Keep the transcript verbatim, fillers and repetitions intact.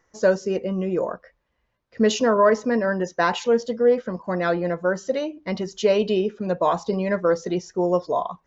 associate in New York. Commissioner Roisman earned his bachelor's degree from Cornell University and his J D from the Boston University School of Law.